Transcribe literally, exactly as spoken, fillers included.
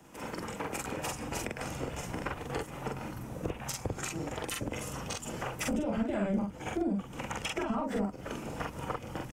我觉得我还点了一个，嗯，这好好吃。